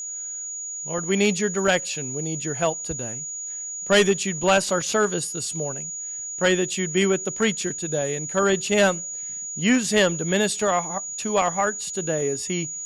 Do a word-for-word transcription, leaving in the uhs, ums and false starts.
Lord, we need your direction. We need your help today. Pray that you'd bless our service this morning. Pray that you'd be with the preacher today. Encourage him. Use him to minister our, to our hearts today as he